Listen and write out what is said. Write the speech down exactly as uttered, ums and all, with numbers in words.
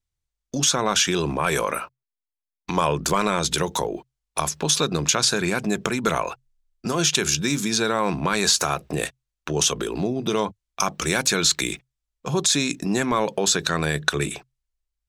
Usalašil major. Mal dvanásť rokov a v poslednom čase riadne pribral, no ešte vždy vyzeral majestátne, pôsobil múdro a priateľsky, hoci nemal osekané kly.